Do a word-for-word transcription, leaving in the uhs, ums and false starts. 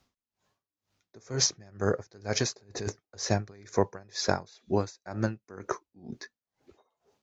The first member of the Legislative Assembly for Brentish South was Edmund Burke Wood.